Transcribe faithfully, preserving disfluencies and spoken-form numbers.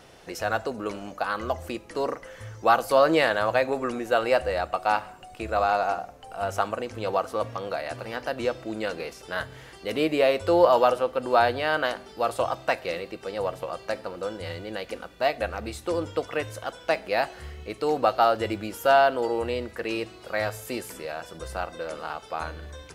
Di sana tuh belum ke-unlock fitur Warsolnya. Nah makanya gue belum bisa lihat ya apakah kira uh, Summer nih punya Warsol apa enggak ya. Ternyata dia punya guys. Nah jadi dia itu uh, Warsol keduanya nah, Warsol Attack ya. Ini tipenya Warsol Attack teman-teman ya. Ini naikin attack dan abis itu untuk range attack ya. Itu bakal jadi bisa nurunin crit resist ya sebesar delapan